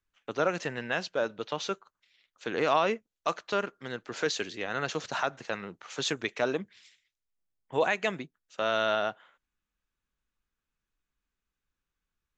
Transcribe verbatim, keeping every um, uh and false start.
لدرجة ان الناس بقت بتثق في الاي اي اكتر من البروفيسورز. يعني انا شفت حد كان البروفيسور بيتكلم، هو قاعد جنبي، ف